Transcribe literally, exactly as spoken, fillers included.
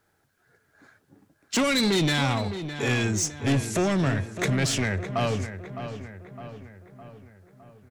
Joining me now is the former commissioner of